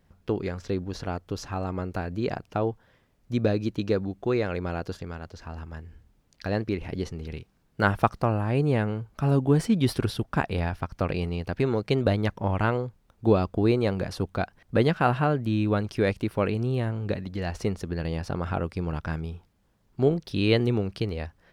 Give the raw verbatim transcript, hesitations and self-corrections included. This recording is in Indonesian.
tuh yang seribu seratus halaman tadi atau dibagi tiga buku yang lima ratus lima ratus halaman. Kalian pilih aja sendiri. Nah, faktor lain yang kalau gue sih justru suka ya faktor ini, tapi mungkin banyak orang gue akuin yang gak suka. Banyak hal-hal di one Q X T four ini yang gak dijelasin sebenarnya sama Haruki Murakami. Mungkin, ini mungkin ya,